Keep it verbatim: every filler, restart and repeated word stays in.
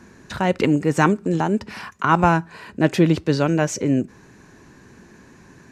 treibt im gesamten Land, aber natürlich besonders in